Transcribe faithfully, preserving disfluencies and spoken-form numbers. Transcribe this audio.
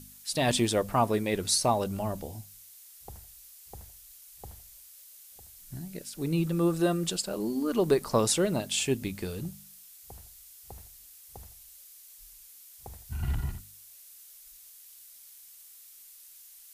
Statues are probably made of solid marble. I guess we need to move them just a little bit closer, and that should be good.